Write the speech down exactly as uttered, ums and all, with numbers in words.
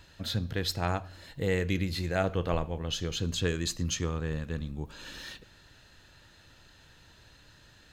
Sempre està eh, dirigida a tota la població, sense distinció de, de ningú.